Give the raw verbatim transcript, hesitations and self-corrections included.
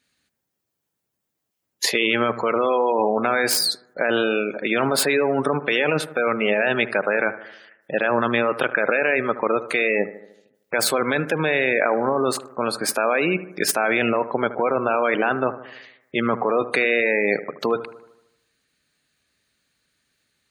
Sí, me acuerdo una vez, el, yo nomás he ido a un rompehielos, pero ni era de mi carrera, era un amigo de otra carrera y me acuerdo que casualmente me, a uno de los con los que estaba ahí, que estaba bien loco, me acuerdo, andaba bailando y me acuerdo que tuve